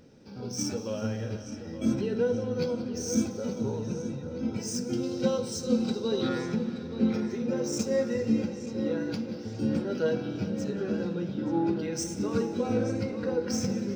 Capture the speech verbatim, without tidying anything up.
Посылая не дано с тобой, скитаться вдвоем. Ты на севере, я на томительном юге, с той поры, как